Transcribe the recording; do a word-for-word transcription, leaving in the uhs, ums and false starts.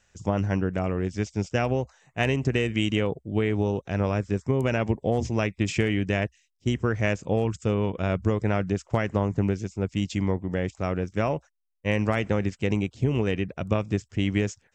one hundred dollar resistance level. And in today's video, we will analyze this move. And I would also like to show you that Keeper has also uh, broken out this quite long-term resistance of Ichimoku bearish cloud as well. And right now it is getting accumulated above this previous